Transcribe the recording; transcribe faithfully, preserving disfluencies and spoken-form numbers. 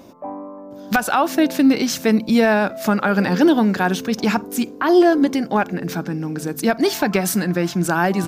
Was auffällt, finde ich, wenn ihr von euren Erinnerungen gerade spricht, ihr habt sie alle mit den Orten in Verbindung gesetzt. Ihr habt nicht vergessen, in welchem Saal diese